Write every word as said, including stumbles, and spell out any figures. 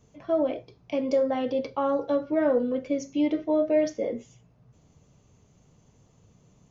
poet, and delighted all of Rome with his beautiful verses.